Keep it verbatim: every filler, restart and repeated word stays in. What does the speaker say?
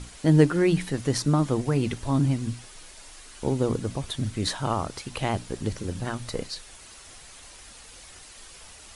Then the grief of this mother weighed upon him, although at the bottom of his heart he cared but little about it.